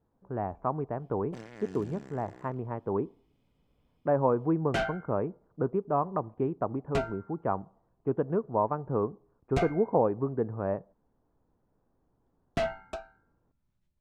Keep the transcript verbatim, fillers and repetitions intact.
là sáu mươi tám tuổi, ít tuổi nhất là hai mươi hai tuổi. Đại hội vui mừng phấn khởi được tiếp đón đồng chí Tổng Bí thư Nguyễn Phú Trọng, Chủ tịch nước Võ Văn Thưởng, Chủ tịch Quốc hội Vương Đình Huệ,